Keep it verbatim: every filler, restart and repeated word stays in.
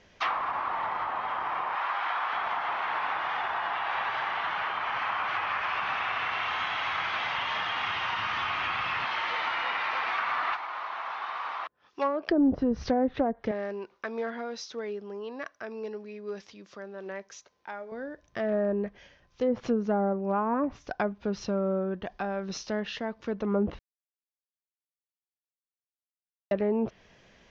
Welcome to Star Trek, and I'm your host, Raylene. I'm going to be with you for the next hour, and this is our last episode of Star Trek for the month.